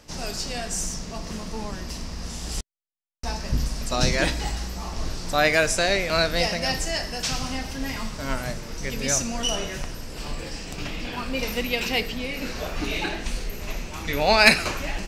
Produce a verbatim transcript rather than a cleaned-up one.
Close, yes. Welcome aboard. Stop it. That's all you got? That's all you got to say? You don't have anything yeah, that's else? it. That's all I have for now. All right. Good Give deal. you some more later. You want me to videotape you? If you want. Yeah.